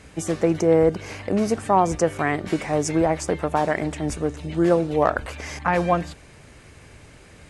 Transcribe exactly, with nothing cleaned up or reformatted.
that they did. Music for All is different because we actually provide our interns with real work. I once